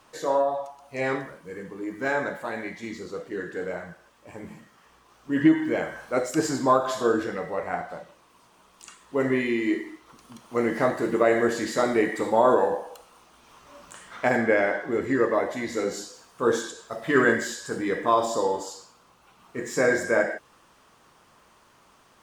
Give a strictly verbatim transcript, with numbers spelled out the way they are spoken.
saw him, they didn't believe them, and finally Jesus appeared to them and rebuked them. That's this is Mark's version of what happened. When we when we come to Divine Mercy Sunday tomorrow, and uh, we'll hear about Jesus' first appearance to the apostles, it says that